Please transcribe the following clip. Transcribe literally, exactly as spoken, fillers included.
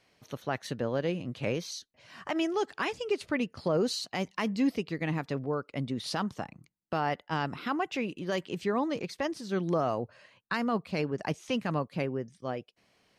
the flexibility in case. I mean, look, I think it's pretty close. I, I do think you're going to have to work and do something. But um, how much are you, like, if your only expenses are low, I'm okay with, I think I'm okay with like